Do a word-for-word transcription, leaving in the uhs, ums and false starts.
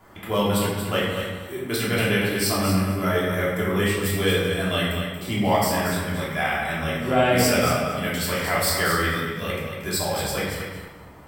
Well, Mister like Mister Benedict is someone who I have good relations with, and like, like he walks in or something like that, and like right. we set up, you know, just like how scary like this all is. Like